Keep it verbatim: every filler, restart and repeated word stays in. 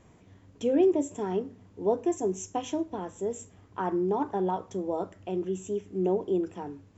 During this time workers on special passes are not allowed to work and receive no income